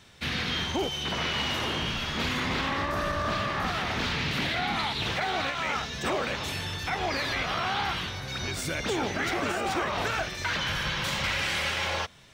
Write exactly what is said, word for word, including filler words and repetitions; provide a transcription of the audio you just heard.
Is that your